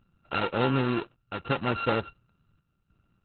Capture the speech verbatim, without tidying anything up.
I only I kept myself